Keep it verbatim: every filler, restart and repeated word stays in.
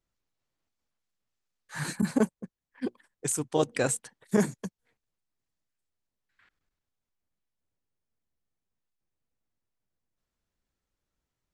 Es su podcast.